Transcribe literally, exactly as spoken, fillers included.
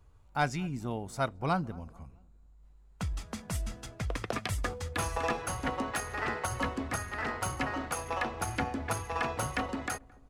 عزیز و سربلندمان کن.